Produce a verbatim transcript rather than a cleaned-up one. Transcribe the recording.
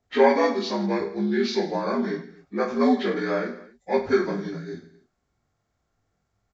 چودہ دسمبر انیس سو بارہ میں لکھنؤ چلے آئے اور پھر وہیں رہے۔